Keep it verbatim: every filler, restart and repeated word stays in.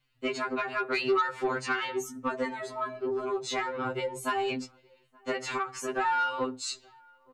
They talk about how great you are four times, but then there's one little gem of insight that talks about